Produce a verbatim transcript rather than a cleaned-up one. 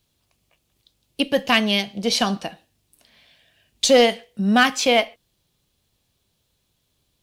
I pytanie dziesiąte. Czy macie